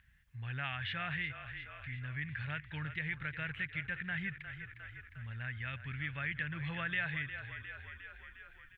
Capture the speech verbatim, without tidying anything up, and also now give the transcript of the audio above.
मला आशा आहे की नवीन घरात कोणत्याही प्रकारचे कीटक नाहीत. मला यापूर्वी वाईट अनुभव आले आहेत.